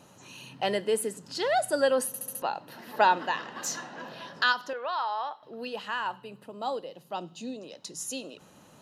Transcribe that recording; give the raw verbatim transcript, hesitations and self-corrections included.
And this is just a little step up from that. After all, we have been promoted from junior to senior.